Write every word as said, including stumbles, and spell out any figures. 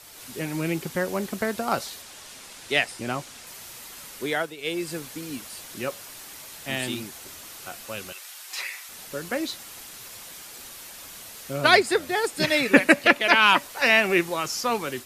and when compared when compared to us. Yes. You know? We are the A's of B's. Yep. And uh, wait a minute. Third base? Oh, Dice of Destiny! Let's kick it off. And we've lost so many